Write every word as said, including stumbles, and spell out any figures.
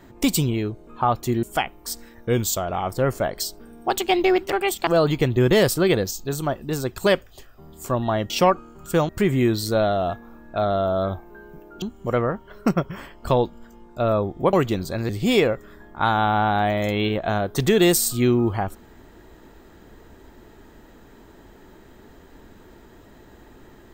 teaching you how to do effects inside After Effects. What you can do with this? Well, you can do this. Look at this. This is my. This is a clip from my short film previews. Uh, uh, whatever called uh, Web Origins, and here I uh, to do this you have.